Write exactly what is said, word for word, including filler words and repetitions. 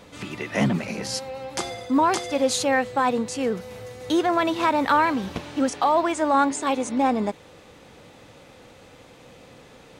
defeated enemies. Marth did his share of fighting too. Even when he had an army, he was always alongside his men in the...